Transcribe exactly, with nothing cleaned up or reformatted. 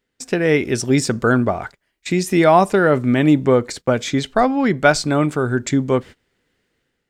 Today is Lisa Birnbach. She's the author of many books, but she's probably best known for her two books,